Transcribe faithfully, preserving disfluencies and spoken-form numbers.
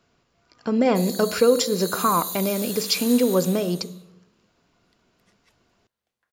A man approached the car and an exchange was made.